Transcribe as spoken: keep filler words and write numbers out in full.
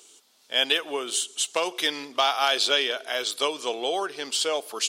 And it was spoken by Isaiah as though the Lord himself were